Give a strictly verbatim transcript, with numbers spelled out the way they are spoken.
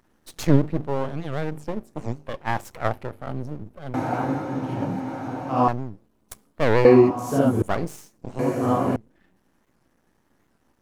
two people in the United States. Mm-hmm. They ask after friends and, and um, they some advice. Mm-hmm. Um,